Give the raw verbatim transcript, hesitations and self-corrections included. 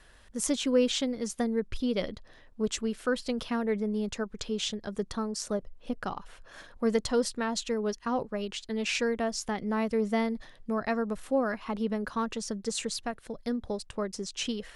The situation is then repeated, which we first encountered in the interpretation of the tongue slip hiccough, where the toastmaster was outraged and assured us that neither then nor ever before had he been conscious of disrespectful impulse towards his chief.